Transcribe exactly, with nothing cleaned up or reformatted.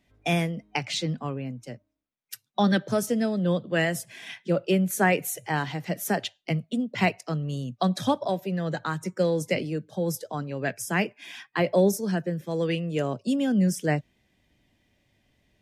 and action-oriented. On a personal note, Wes, your insights uh, have had such an impact on me. On top of, you know, the articles that you post on your website, I also have been following your email newsletter.